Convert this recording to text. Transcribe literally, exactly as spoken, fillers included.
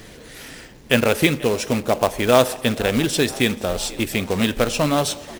En recintos con capacidad entre mil seiscientas y cinco mil personas